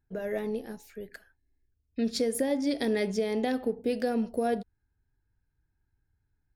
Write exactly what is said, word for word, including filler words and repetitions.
barani Afrika. Mchezaji anajiandaa kupiga mkwaju